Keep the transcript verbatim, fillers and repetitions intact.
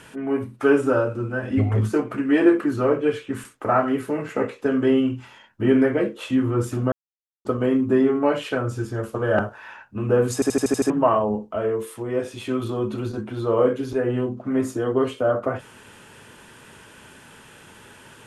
Muito pesado, né? E por ser o primeiro episódio, acho que pra mim foi um choque também meio negativo, assim, mas também dei uma chance, assim, eu falei, ah, não deve ser ser mal. Aí eu fui assistir os outros episódios e aí eu comecei a gostar a partir